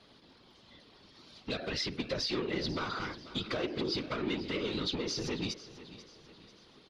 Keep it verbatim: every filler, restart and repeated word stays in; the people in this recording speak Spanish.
La precipitación es baja y cae principalmente en los meses de diciembre.